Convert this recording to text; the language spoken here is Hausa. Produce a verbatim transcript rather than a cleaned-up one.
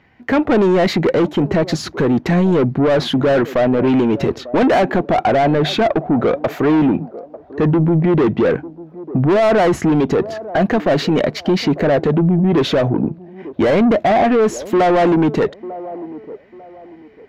Kamfanin ya shiga aikin tace sukari ta hanyar Bua Sugar Refinery Limited, wanda aka kafa a ranar sha uku ga Afrilu ta dubu biyu da biyar. Bua Rice Limited an kafa shi ne a cikin shekara ta dubu biyu da sha hudu, yayin da I R S Flour Limited